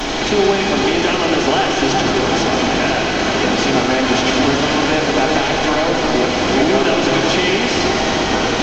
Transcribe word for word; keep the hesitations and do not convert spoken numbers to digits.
Two away from being down on his last system. Yeah. You see my man just twirling a little bit with that back throw. Yep. Ooh, that was a good chase.